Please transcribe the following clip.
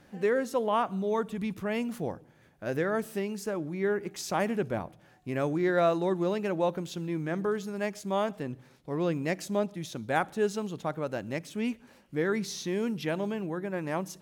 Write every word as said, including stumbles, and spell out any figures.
there is a lot more to be praying for. Uh, there are things that we're excited about. You know, we're, uh, Lord willing, going to welcome some new members in the next month, and Lord willing, next month do some baptisms. We'll talk about that next week. Very soon, gentlemen, we're going to announce